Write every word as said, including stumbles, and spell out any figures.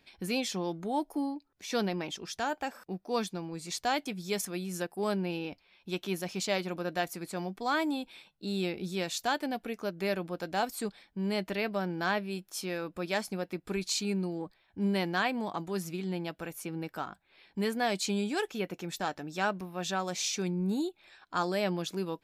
З іншого боку, щонайменш у Штатах, у кожному зі штатів є свої закони, які захищають роботодавців у цьому плані, і є штати, наприклад, де роботодавцю не треба навіть пояснювати причину ненайму або звільнення працівника. Не знаю, чи Нью-Йорк є таким штатом, я б вважала, що ні, але, можливо,